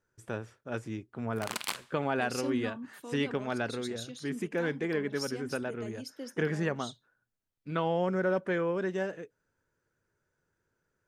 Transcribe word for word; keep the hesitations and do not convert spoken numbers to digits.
Estás así como a la, como a la El seu rubia. nom fou Sí, como a llavors la rubia. Associació Sindical Físicamente de creo que te pareces a Comerciants la rubia. Detallistes de Creo que se llama. Reus. No, no era la peor. Ella,